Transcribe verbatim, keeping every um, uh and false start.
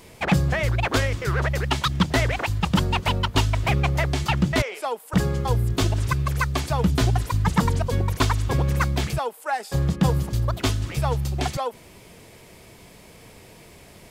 Hey, hey, hey, hey, so fresh, so so so fresh, so so so.